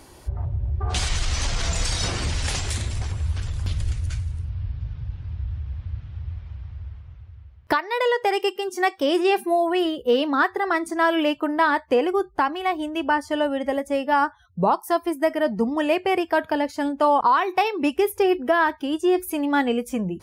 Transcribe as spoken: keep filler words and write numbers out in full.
కన్నడలో తెరకెక్కించిన KGF movie ఏమాత్రం అంచనాలు లేకుండా తెలుగు, తమిళ, హిందీ భాషలో విడుదల చేయగా బాక్స్ ఆఫీస్ దగ్గర దుమ్ము లేపే record కలెక్షన్లతో all time biggest hit గా కేజీఎఫ్ సినిమా నిలిచింది.